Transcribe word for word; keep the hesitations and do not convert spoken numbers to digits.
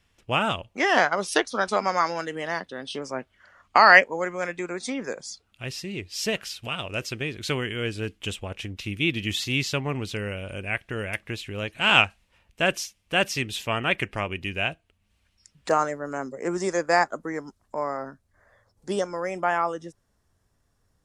Wow. Yeah, I was six when I told my mom I wanted to be an actor, and she was like, all right, well, what are we going to do to achieve this? I see. Six. Wow, that's amazing. So is it just watching T V? Did you see someone? Was there a, an actor or actress you're like, ah, that's that seems fun. I could probably do that. Don't even remember. It was either that or be a, or be a marine biologist.